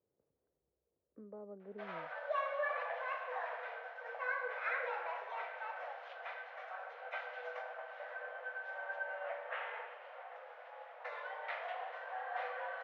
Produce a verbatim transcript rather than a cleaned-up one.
Баба Гренни.